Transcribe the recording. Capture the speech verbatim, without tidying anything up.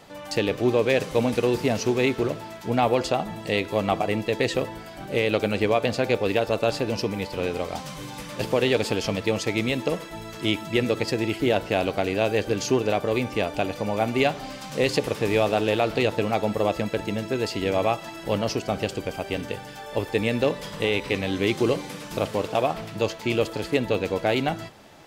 Se le pudo ver cómo introducía en su vehículo una bolsa eh, con aparente peso, eh, lo que nos llevó a pensar que podría tratarse de un suministro de droga. Es por ello que se le sometió a un seguimiento y, viendo que se dirigía hacia localidades del sur de la provincia, tales como Gandía, eh, se procedió a darle el alto y hacer una comprobación pertinente de si llevaba o no sustancia estupefaciente, obteniendo eh, que en el vehículo transportaba dos kilos trescientos de cocaína.